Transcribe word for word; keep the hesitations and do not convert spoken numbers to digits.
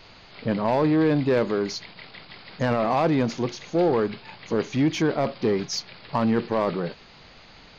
in all your endeavors, and our audience looks forward for future updates on your progress.